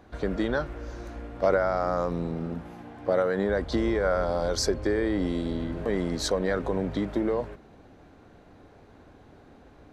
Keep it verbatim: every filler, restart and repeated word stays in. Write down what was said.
Argentina para, para venir aquí a R C T y, y soñar con un título.